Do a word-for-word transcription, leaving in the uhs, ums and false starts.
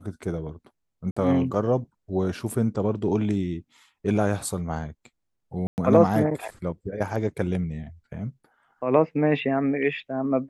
أعتقد كده برضو. انت امم. جرب وشوف، انت برضو قول لي ايه اللي هيحصل معاك، وانا خلاص معاك ماشي. لو في اي حاجة كلمني يعني، فاهم؟ خلاص ماشي يا عم، قشطة يا عم.